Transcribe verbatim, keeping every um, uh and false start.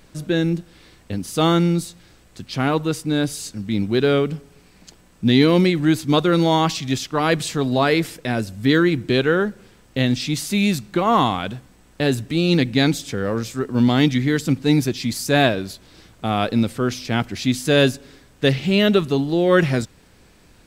husband and sons, to childlessness and being widowed. Naomi, Ruth's mother-in-law, she describes her life as very bitter, and she sees God as being against her. I'll just r- remind you, here are some things that she says uh, in the first chapter. She says, "The hand of the Lord has